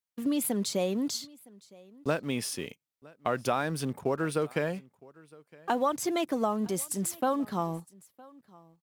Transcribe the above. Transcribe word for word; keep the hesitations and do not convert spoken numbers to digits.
Give me some change. Let me see. Are dimes and quarters okay? I want to make a long-distance phone call.